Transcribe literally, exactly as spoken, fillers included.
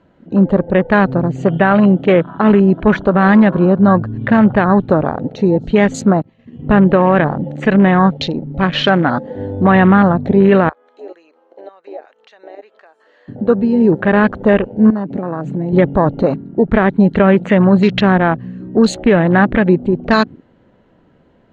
interpretatora Sevdalinke, ali i poštovanja vrijednog kantautora, čije pjesme Pandora, Crne oči, Pašana, Moja mala krila ili novija Čemerika dobijaju karakter neprolazne ljepote. U pratnji trojice muzičara uspio je napraviti tak